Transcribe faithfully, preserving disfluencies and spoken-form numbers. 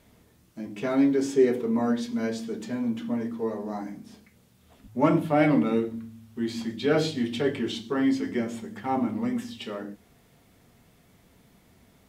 and counting to see if the marks match the ten and twenty coil lines. One final note, we suggest you check your springs against the common lengths chart.